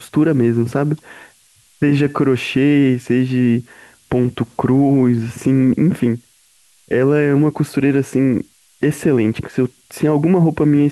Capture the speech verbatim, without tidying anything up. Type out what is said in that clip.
costura mesmo, sabe? Seja crochê, seja ponto cruz, assim, enfim. Ela é uma costureira, assim, excelente. Que Se, eu- se alguma roupa minha